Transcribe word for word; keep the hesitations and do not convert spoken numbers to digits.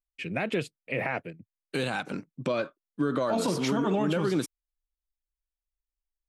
That just it happened. It happened, but regardless, also Trevor we're, Lawrence we're never was, gonna.